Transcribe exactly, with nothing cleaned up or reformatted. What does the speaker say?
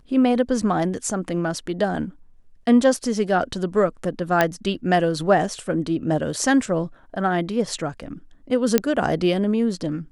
He made up his mind that something must be done, and just as he got to the brook that divides Deep Meadows West from Deep Meadows Central, an idea struck him. It was a good idea and amused him.